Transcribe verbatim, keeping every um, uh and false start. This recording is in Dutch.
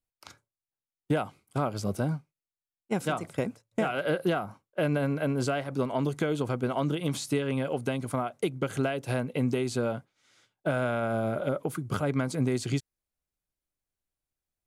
Ja, raar is dat, hè? Ja, vind ja. ik vreemd. Ja, ja, uh, ja. En, en, en zij hebben dan andere keuzes of hebben andere investeringen of denken van, nou, ik begeleid hen in deze, uh, uh, of ik begeleid mensen in deze risico.